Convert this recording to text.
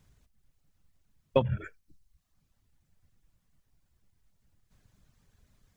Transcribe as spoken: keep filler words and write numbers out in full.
طب